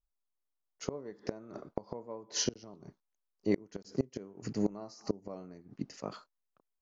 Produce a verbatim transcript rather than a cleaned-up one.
"Człowiek ten pochował trzy żony i uczestniczył w dwunastu walnych bitwach."